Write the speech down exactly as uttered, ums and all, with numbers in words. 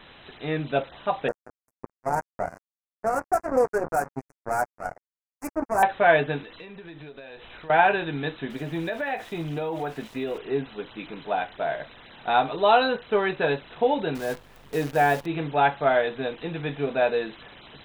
in the puppet. Blackfire. Now let's talk a little bit about Deacon Blackfire. Deacon Blackfire is an individual that is shrouded in mystery because you never actually know what the deal is with Deacon Blackfire. Um, a lot of the stories that is told in this is that Deacon Blackfire is an individual that is